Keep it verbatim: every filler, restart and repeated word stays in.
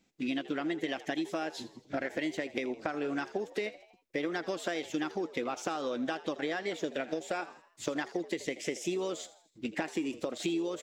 y que naturalmente las tarifas, la referencia hay que buscarle un ajuste, pero una cosa es un ajuste basado en datos reales y otra cosa son ajustes excesivos y casi distorsivos